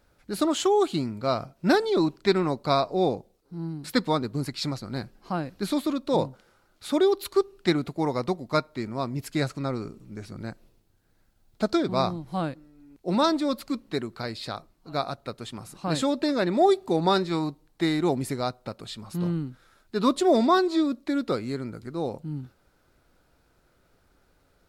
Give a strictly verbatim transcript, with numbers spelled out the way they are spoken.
でその商品が何を売ってるのかをステップワンで分析しますよね、うんはい、でそうすると、うん、それを作ってるところがどこかっていうのは見つけやすくなるんですよね。例えば、うんはい、おまんじゅうを作ってる会社があったとします、はい、で商店街にもう一個おまんじゅうを売っているお店があったとしますと、うん、でどっちもおまんじゅう売ってるとは言えるんだけど、うん、